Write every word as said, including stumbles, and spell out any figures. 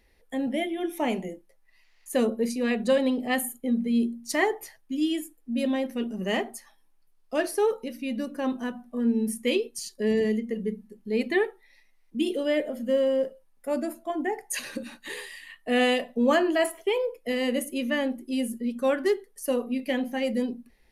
and there you'll find it. So if you are joining us in the chat, please be mindful of that. Also, if you do come up on stage a little bit later, be aware of the code of conduct. uh, one last thing, uh, this event is recorded, so you can find it,